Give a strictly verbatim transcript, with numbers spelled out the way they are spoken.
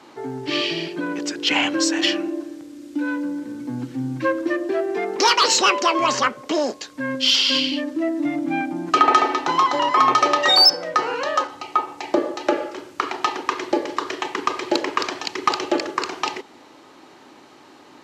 Shh, it's a jam session. Give me something with a beat. Shh.